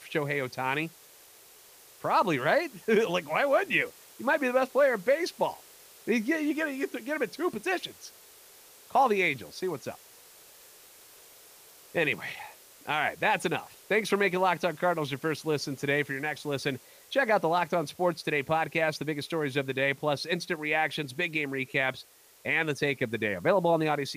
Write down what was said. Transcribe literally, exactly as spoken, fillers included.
Shohei Ohtani? Probably, right? Like, why wouldn't you? He might be the best player in baseball. You get, you get, you get him in two positions. Call the Angels. See what's up. Anyway, all right, that's enough. Thanks for making Locked On Cardinals your first listen today. For your next listen, check out the Locked On Sports Today podcast, the biggest stories of the day, plus instant reactions, big game recaps, and the take of the day. Available on the Odyssey